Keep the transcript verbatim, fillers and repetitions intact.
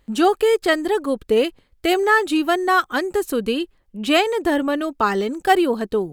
જો કે, ચંદ્રગુપ્તે તેમના જીવનના અંત સુધી જૈન ધર્મનું પાલન કર્યું હતું.